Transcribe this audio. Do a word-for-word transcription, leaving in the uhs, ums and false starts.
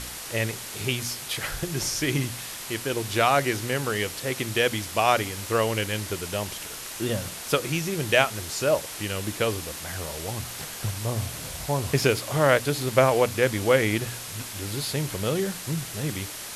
and he's trying to see if it'll jog his memory of taking Debbie's body and throwing it into the dumpster. Yeah. So he's even doubting himself, you know, because of the marijuana. The marijuana. He says, all right, this is about what Debbie weighed. Does this seem familiar? Hmm, maybe.